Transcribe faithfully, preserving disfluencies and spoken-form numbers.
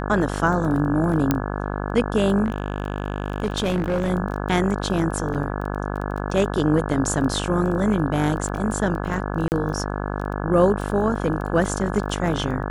On the following morning, the king, the chamberlain, and the chancellor, taking with them some strong linen bags and some pack mules, rode forth in quest of the treasure.